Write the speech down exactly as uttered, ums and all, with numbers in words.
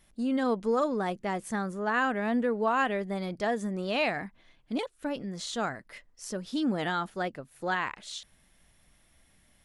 You know, a blow like that sounds louder underwater than it does in the air, and it frightened the shark, so he went off like a flash.